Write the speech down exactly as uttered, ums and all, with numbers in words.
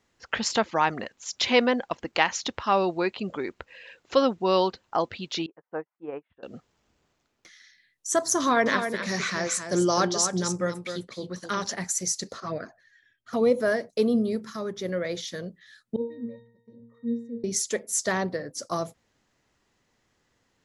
Christoph Reimnitz, Chairman of the Gas to Power Working Group for the World L P G Association. Sub-Saharan Africa, Africa has, has the largest, the largest number of people, people without access to power. However, any new power generation will be met with increasingly strict standards of